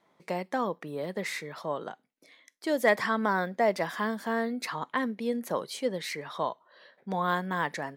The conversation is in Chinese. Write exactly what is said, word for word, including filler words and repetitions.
该道别的时候了。就在他们带着憨憨朝岸边走去的时候，莫安娜转